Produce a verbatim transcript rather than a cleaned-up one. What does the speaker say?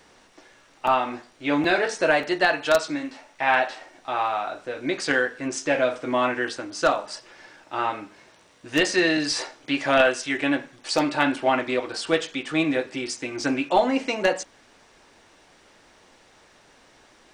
Um, you'll notice that I did that adjustment at uh, the mixer instead of the monitors themselves. Um, this is because you're going to sometimes want to be able to switch between the, these things, and the only thing that's